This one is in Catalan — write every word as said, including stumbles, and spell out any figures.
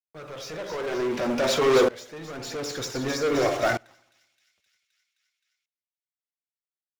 La tercera colla en intentar assolir el castell van ser els Castellers de Vilafranca.